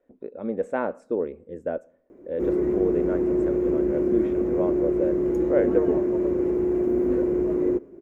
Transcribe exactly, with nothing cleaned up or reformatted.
I mean, the sad story is that uh, just before the nineteen seventy-nine revolution, Iran was a very liberal